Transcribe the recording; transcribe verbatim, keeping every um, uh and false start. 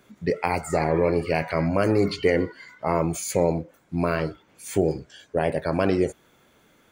the ads that are running here. I can manage them um, from my phone, right? I can manage them